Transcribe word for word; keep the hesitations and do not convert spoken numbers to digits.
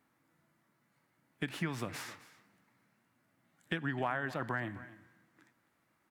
It heals us. It rewires our brain.